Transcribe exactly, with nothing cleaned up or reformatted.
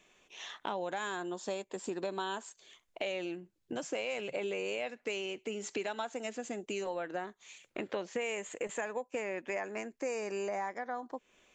Ahora, no sé, te sirve más el, no sé, el, el leer, te, te inspira más en ese sentido, ¿verdad? Entonces, es algo que realmente le ha agarrado un poco.